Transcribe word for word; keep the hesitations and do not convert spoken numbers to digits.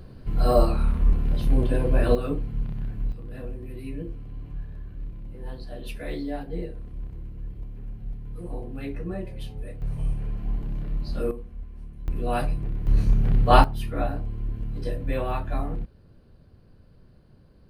Uh, I just want to tell everybody hello. Hope they're having a good evening. And I just had this crazy idea. I'm going to make a Matrix effect. So, if you like it, like, subscribe, hit that bell icon.